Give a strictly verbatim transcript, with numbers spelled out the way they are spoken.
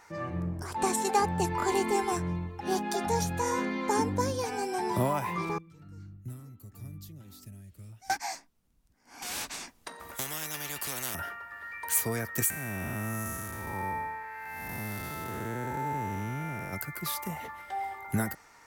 私だってこれでもれっきとしたヴァンパイアなのに。おい、なんか勘違いしてないか？お前の魅力はな、そうやってさ赤くしてなんか